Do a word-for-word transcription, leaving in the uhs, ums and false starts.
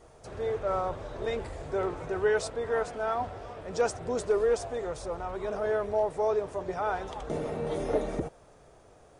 Uh, link the, the rear speakers now and just boost the rear speakers, so now we're going to hear more volume from behind.